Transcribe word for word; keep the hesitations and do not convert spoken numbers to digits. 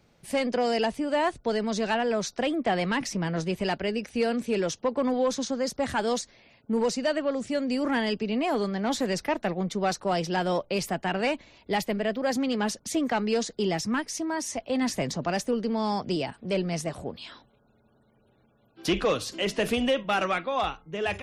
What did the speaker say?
Centro de la ciudad podemos llegar a los treinta de máxima, nos dice la predicción, cielos poco nubosos o despejados, nubosidad de evolución diurna en el Pirineo, donde no se descarta algún chubasco aislado esta tarde, las temperaturas mínimas sin cambios y las máximas en ascenso para este último día del mes de junio. Chicos, este finde barbacoa de la